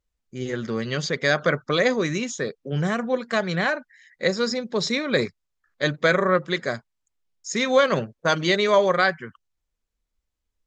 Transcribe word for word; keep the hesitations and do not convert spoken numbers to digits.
Y el dueño se queda perplejo y dice, ¿un árbol caminar? Eso es imposible. El perro replica, sí, bueno, también iba borracho.